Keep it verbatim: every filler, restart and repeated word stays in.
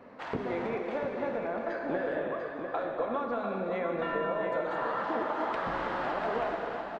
얘기해야 되나요? 네. 아, 얼마 전이었는데요.